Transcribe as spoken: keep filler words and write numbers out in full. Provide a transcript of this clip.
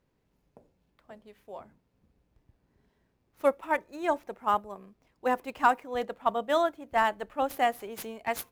twenty-four. For part E of the problem, we have to calculate the probability that the process is in S